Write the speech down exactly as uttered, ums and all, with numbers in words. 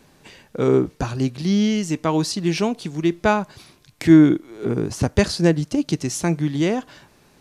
euh, par l'Église et par aussi les gens qui ne voulaient pas que euh, sa personnalité, qui était singulière,